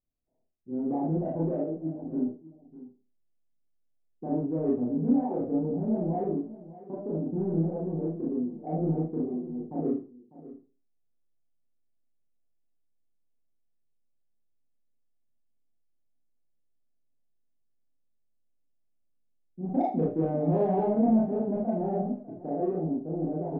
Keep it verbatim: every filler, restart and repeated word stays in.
وبعدين اخدها على اسمها كده. طب ازاي؟ طب اديني اعرف يعني هنا المعالج فكر باتنين ان هو قبل ما يكتب ال- قبل ما يكتب الحاجه دي. أنا فاهم، بس يعني هو هو هنا ما شايف مثلا هو استغل ان الانسان اللي نجح